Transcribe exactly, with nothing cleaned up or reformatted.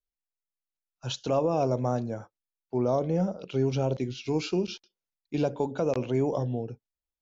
Es troba a Alemanya, Polònia, rius àrtics russos i la conca del riu Amur.